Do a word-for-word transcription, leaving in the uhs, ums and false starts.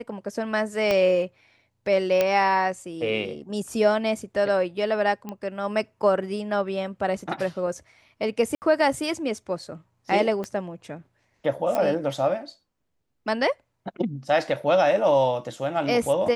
como que son más de peleas y Eh, misiones y todo. Y yo la verdad como que no me coordino bien para ese tipo de juegos. El que sí juega así es mi esposo. A él le ¿Sí? gusta mucho. ¿Qué juega él? Sí. ¿Lo sabes? ¿Mande? ¿Sabes qué juega él o te suena algún Este, juego?